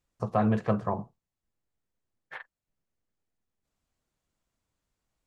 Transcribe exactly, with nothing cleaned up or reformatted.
بتاع الميديكال دراما.